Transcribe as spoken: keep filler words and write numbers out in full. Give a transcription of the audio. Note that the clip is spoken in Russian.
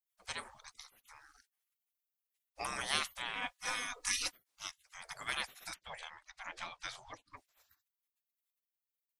переводы. Ну, есть договоренности со студиями, которые делают озвучку.